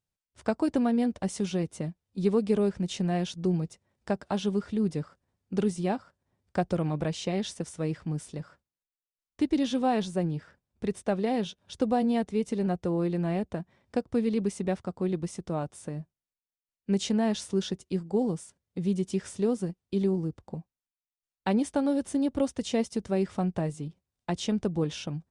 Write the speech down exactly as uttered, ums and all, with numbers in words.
В какой-то момент о сюжете, его героях начинаешь думать, как о живых людях, друзьях, к которым обращаешься в своих мыслях. Ты переживаешь за них, представляешь, чтобы они ответили на то или на это, как повели бы себя в какой-либо ситуации. Начинаешь слышать их голос, видеть их слезы или улыбку. Они становятся не просто частью твоих фантазий, а чем-то большим,